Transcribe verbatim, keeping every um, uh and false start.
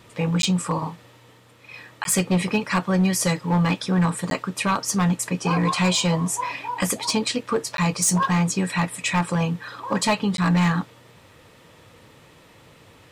you've been wishing for. A significant couple in your circle will make you an offer that could throw up some unexpected irritations, as it potentially puts paid to some plans you have had for travelling or taking time out.